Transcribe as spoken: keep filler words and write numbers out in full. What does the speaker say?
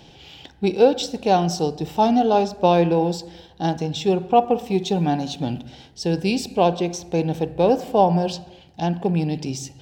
We urge the Council to finalise bylaws and ensure proper future management, so these projects benefit both farmers and communities.